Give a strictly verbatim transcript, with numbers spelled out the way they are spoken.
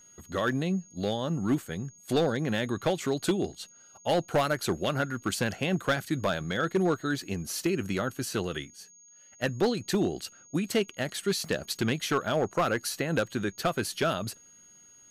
of gardening, lawn, roofing, flooring, and agricultural tools. All products are one hundred percent handcrafted by American workers in state-of-the-art facilities. At Bully Tools, we take extra steps to make sure our products stand up to the toughest jobs